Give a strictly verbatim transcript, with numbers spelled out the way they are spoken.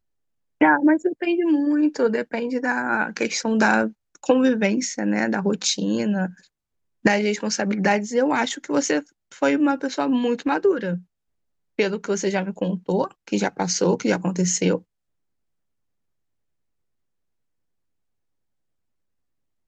Ah, mas depende muito, depende da questão da convivência, né? Da rotina, das responsabilidades. Eu acho que você foi uma pessoa muito madura, pelo que você já me contou, que já passou, que já aconteceu.